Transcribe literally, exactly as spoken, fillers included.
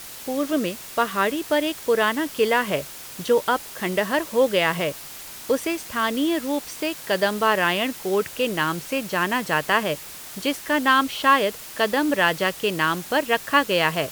पूर्व में पहाड़ी पर एक पुराना किला है, जो अब खंडहर हो गया है। उसे स्थानीय रूप से कदंबारायण कोट के नाम से जाना जाता है, जिसका नाम शायद कदंब राजा के नाम पर रखा गया है।